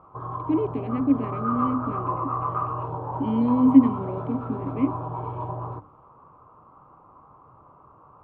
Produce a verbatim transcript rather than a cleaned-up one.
Bonito, me hace acordar a uno de cuando uno se enamoró por primera vez.